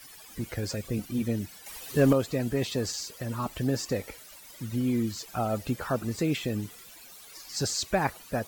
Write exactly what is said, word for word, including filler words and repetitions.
because I think even the most ambitious and optimistic views of decarbonization suspect that